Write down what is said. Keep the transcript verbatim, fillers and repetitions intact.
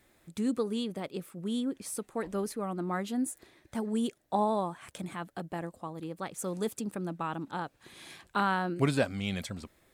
do believe that if we support those who are on the margins, that we all can have a better quality of life. So lifting from the bottom up. Um, what does that mean in terms of